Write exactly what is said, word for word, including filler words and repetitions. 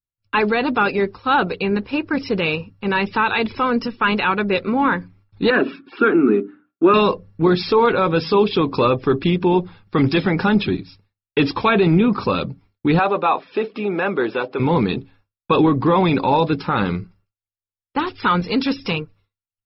I read about your club in the paper today, and I thought I'd phone to find out a bit more. Yes, certainly. Well, we're sort of a social club for people from different countries. It's quite a new club. We have about fifty members at the moment, but we're growing all the time. That sounds interesting.